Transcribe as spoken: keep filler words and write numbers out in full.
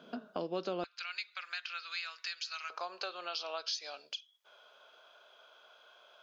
el vot electrònic permet reduir el temps de recompte d'unes eleccions.